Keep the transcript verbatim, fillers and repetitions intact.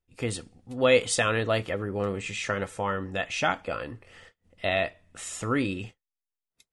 because the way it sounded like everyone was just trying to farm that shotgun at three,